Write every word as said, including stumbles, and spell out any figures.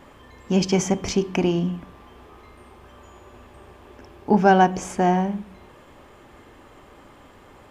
Ještě se přikryj. Uveleb se